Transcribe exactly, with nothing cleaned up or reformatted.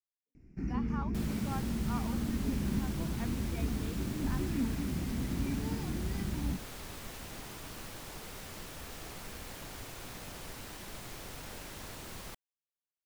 The house and garden are open to the public every day, daily activities.